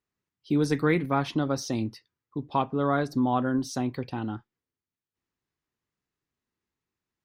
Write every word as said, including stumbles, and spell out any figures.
He was a great Vaishnava saint who popularized modern Sankirtana.